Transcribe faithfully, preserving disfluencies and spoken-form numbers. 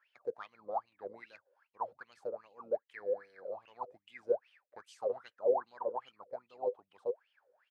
وكمان المواهي جميلة. روحوا كده مثلا أقول لك و- وأهرامات الجيزة، كنت صراحة كانت أول مرة أروح المكان دوت واتبسطت.